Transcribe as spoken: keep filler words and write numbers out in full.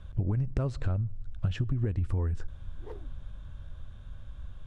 But when it does come, I shall be ready for it.